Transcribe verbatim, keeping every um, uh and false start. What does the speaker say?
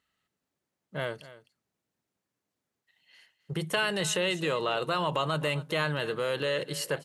Evet. Bir tane şey diyorlardı ama bana denk gelmedi. Böyle işte